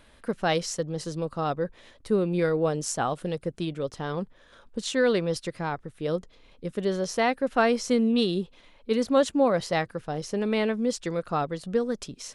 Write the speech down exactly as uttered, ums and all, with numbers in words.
"Sacrifice," said Missus Micawber, "to immure one's self in a cathedral town. But surely, Mister Copperfield, if it is a sacrifice in me, it is much more a sacrifice in a man of Mister Micawber's abilities."